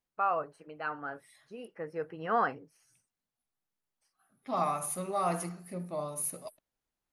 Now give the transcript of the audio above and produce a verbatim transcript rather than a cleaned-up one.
Pode me dar umas dicas e opiniões? Posso, lógico que eu posso.